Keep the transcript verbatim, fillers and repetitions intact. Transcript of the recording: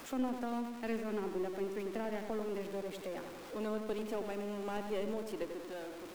și o notă rezonabilă pentru intrarea acolo unde își dorește ea. Uneori părinții au mai mari emoții decât